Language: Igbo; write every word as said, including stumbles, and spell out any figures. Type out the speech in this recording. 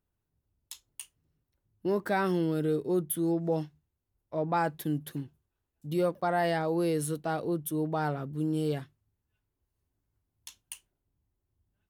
Nwoke ahụ nwere otu ụgbọ ọgba tum tum, diọkpara ya wee zụta otu ụgbọala bunye ya.